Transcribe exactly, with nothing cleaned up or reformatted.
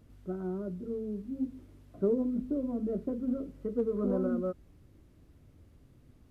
Подруги, сом, сом, без всякого, все это было, наверное,